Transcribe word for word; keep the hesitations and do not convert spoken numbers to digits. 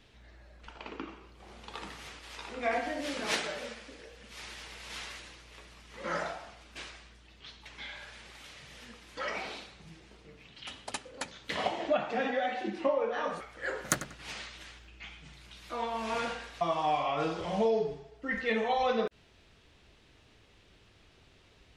应该是这样的。Why can't you actually throw it out? Oh, oh, there's a whole freaking hole in the